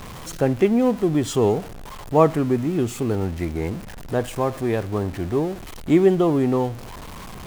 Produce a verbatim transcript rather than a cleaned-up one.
continue to be so, what will be the useful energy gain? That is what we are going to do. Even though we know